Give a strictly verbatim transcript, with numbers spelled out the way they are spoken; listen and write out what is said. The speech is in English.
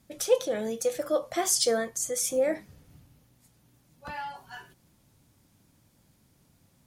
Particularly difficult pestilence this year.